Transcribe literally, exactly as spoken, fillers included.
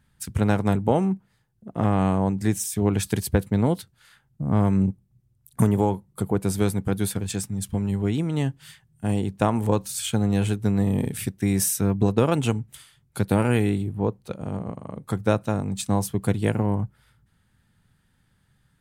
цепленерный альбом, он длится всего лишь тридцать пять минут. У него какой-то звездный продюсер, я, честно, не вспомню его имени. И там вот совершенно неожиданные фиты с Blood Orange, который вот когда-то начинал свою карьеру